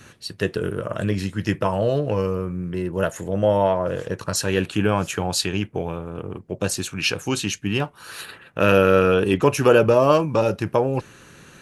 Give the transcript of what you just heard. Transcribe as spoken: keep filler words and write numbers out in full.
C'est peut-être euh, un exécuté par an, euh, mais voilà, faut vraiment être un serial killer, un tueur en série pour euh, pour passer sous l'échafaud, si je puis dire. Euh, et quand tu vas là-bas, bah tes parents